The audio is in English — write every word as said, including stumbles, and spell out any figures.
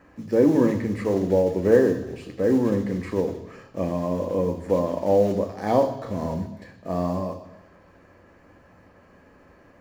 they were in control of all the variables. They were in control uh, of uh, all the outcome. Uh,